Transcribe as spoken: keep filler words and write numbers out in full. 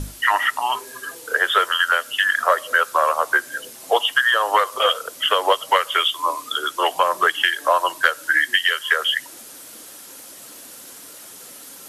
coşku hesab edirəm ki, hakimiyyət narahat edir. otuz bir yanvarda Müsavat Partiyasının Novxanındakı anım tədbiri digər siyasi